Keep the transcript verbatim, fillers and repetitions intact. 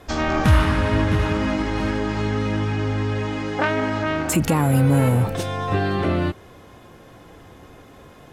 To Gary Moore.